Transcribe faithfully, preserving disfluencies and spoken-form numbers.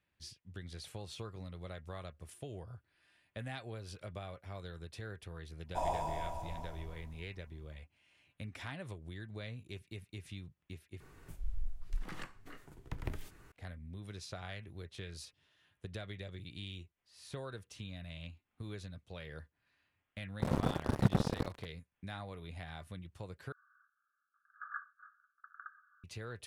brings us full circle into what I brought up before, and that was about how they're the territories of the W W F, the N W A, and the A W A. In kind of a weird way, if if if you if if kind of move it aside, which is the W W E sort of T N A, who isn't a player, and Ring of Honor, and just say, okay, now what do we have? When you pull the curtain, territory.